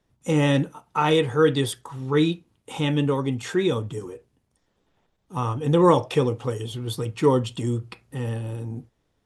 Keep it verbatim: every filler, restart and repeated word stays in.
And I had heard this great Hammond organ trio do it. Um, and they were all killer players. It was like George Duke and